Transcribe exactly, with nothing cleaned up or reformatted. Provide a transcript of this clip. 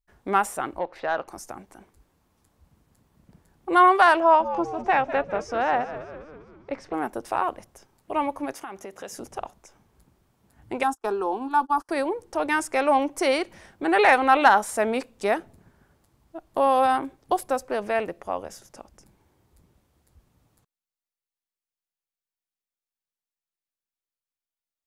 massan och fjäderkonstanten. Och när man väl har konstaterat detta så är experimentet färdigt. Och de har kommit fram till ett resultat. En ganska lång laboration, tar ganska lång tid, men eleverna lär sig mycket och oftast blir väldigt bra resultat.